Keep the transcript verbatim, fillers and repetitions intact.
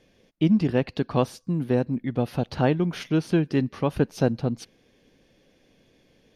Indirekte Kosten werden über Verteilungsschlüssel den Profit-Centern zugewiesen.